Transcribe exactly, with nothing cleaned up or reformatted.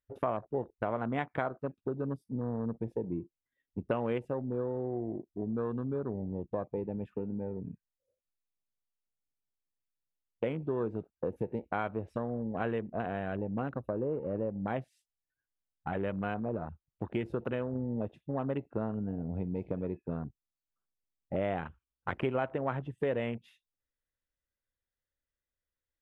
Você fala, pô, tava na minha cara o tempo todo e eu não, não, não percebi. Então esse é o meu, o meu número um, meu top aí da minha escolha número um. Tem dois, eu- você tem a versão ale, é, alemã que eu falei, ela é mais, a alemã é melhor. Porque esse outro é um, é tipo um americano, né? Um remake americano. É, aquele lá tem um ar diferente.